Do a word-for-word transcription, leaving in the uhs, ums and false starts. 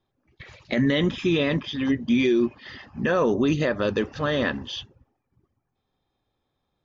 And then she answered you, "No, we have other plans."